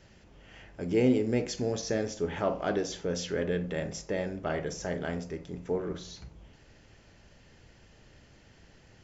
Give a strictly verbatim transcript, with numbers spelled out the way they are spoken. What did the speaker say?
again IT makes more sense to help others first rather than stand by the sidelines taking photos